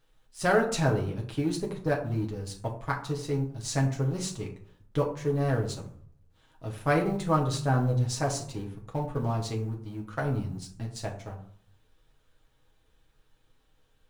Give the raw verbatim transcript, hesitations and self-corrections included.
Tsereteli accused the cadet leaders of practicing a centralistic doctrinarism, of failing to understand the necessity for compromising with the Ukrainians, et cetera.